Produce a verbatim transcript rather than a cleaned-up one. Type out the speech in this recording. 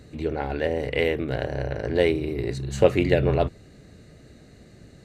meridionale e eh, lei, sua figlia non l'ha